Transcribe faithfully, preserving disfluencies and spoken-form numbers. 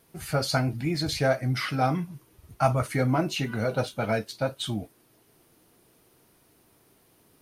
versank dieses Jahr im Schlamm, aber für manche gehört das bereits dazu.